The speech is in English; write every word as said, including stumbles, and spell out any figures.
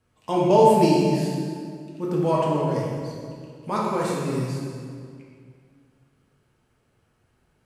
on both knees with the Baltimore Ravens. My question is,